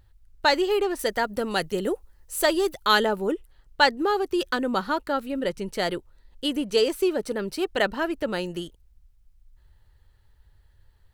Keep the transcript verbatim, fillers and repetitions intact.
పదిహేడవ శతాబ్దం మధ్యలో సయ్యద్ ఆలాఓల్ పద్మావతి అను మహాకావ్యం రచించారు, ఇది జయసి వచనంచే ప్రభావితమైంది.